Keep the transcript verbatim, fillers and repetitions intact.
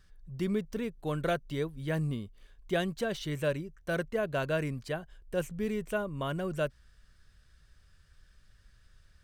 Dmitry Kondratyev यांनी त्यांच्या शेजारी तरत्या गागारिनच्या तसबिरीचा मानवजातीच्या